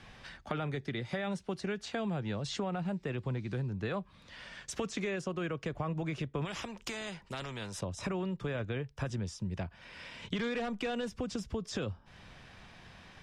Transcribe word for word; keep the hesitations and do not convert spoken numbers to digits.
관람객들이 해양 스포츠를 체험하며 시원한 한때를 보내기도 했는데요. 스포츠계에서도 이렇게 광복의 기쁨을 함께 나누면서 새로운 도약을 다짐했습니다. 일요일에 함께하는 스포츠 스포츠.